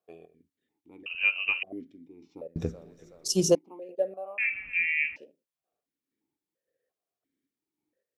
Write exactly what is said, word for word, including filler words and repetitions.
molto interessante. Sì, se trovi il Gambarò sì.